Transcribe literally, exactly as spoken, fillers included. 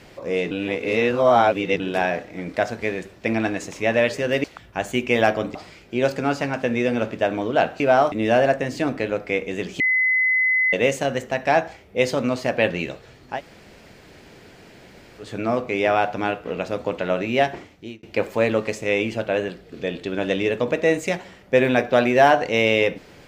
El ego en caso que tengan la necesidad de haber sido derivados, así que la y los que no se han atendido en el hospital modular. La continuidad de la atención, que es lo que es el interesa destacar, eso no se ha perdido. Funcionó que ya va a tomar razón Contraloría y que fue lo que se hizo a través del, del Tribunal de Libre Competencia, pero en la actualidad eh,